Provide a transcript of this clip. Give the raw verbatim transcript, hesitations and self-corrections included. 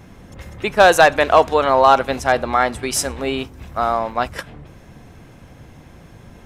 because I've been uploading a lot of Inside the Mines recently. Um, like,